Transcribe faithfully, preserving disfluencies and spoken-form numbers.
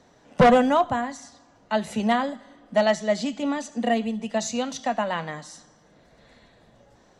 però no pas al final de les legítimes reivindicacions catalanes.